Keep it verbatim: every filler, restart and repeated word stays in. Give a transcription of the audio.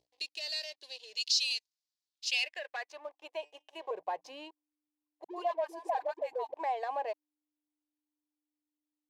ती केल्या रे तुवें ही रिक्षेंत. शेअर करपाचें म्हूण कितें इतली भरपाची? पुरो बसून सारको तेदोवंक मेळना मरे.